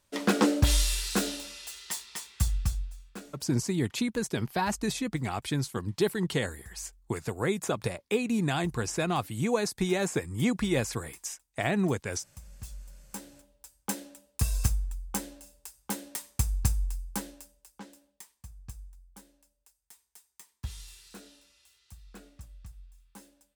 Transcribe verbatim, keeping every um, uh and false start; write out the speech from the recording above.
And see your cheapest and fastest shipping options from different carriers, with rates up to eighty-nine percent off U S P S and U P S rates. And with this,